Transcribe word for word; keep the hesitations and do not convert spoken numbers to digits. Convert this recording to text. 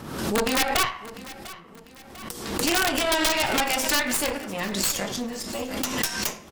We'll be right back. We'll be right back. We'll be right back. Do you know, again, like I, like I started to say, look at me, I'm just stretching this bacon.